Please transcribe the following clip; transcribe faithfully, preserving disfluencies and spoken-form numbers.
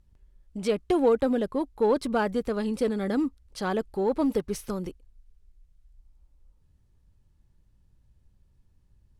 జట్టు ఓటములకు కోచ్ బాధ్యత వహించననడం చాలా కోపం తెప్పిస్తోంది.